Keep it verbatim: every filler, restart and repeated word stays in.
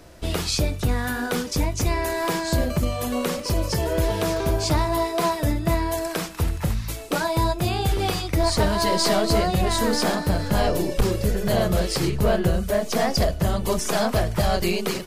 旋跳恰恰，旋跳恰恰，沙啦啦啦啦，我要你立刻。小姐小姐，你的出场很嗨，舞步跳得那么奇怪，轮番恰恰，糖果三番，到底你